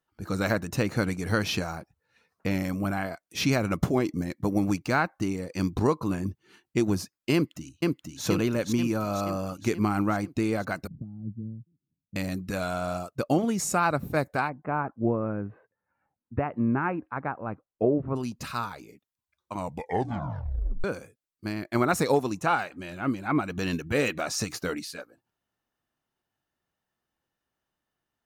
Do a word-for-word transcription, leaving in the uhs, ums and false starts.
because I had to take her to get her shot. And when I, she had an appointment, but when we got there in Brooklyn, it was empty, empty. So empty, they let me uh, empty, get empty, mine right empty. there. I got the Pfizer. And uh, the only side effect I got was that night I got like overly tired. Uh, but other good, man. And when I say overly tired, man, I mean, I might have been in the bed by six thirty-seven.